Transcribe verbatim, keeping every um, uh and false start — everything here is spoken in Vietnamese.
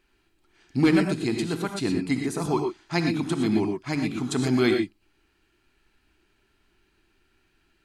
mười năm thực hiện chiến lược phát triển kinh tế xã hội hai nghìn không trăm mười một đến hai nghìn không trăm hai mươi.